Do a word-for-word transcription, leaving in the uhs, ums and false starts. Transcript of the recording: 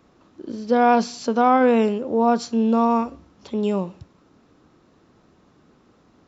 The stuttering was not new.